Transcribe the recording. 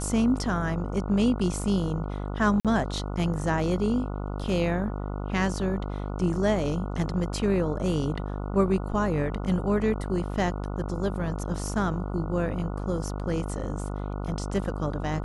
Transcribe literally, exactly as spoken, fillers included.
same time, it may be seen how much anxiety, care, hazard, delay, and material aid were required in order to effect the deliverance of some who were in close places and difficult of access.